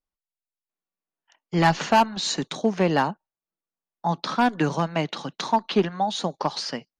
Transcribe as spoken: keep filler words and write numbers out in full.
La femme se trouvait là, en train de remettre tranquillement son corset.